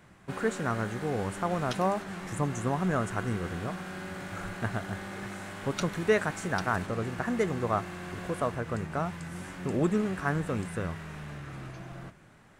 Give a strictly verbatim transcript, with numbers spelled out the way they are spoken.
크래시 나가지고 사고 나서 주섬주섬 하면 사 등이거든요. 보통 두 대 같이 나가 안 떨어지니까 한 대 정도가 코스아웃 할 거니까 오 등 가능성이 있어요.